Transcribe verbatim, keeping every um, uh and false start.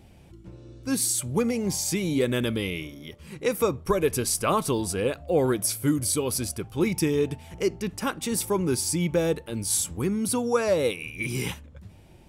The swimming sea anemone. If a predator startles it, or its food source is depleted, it detaches from the seabed and swims away.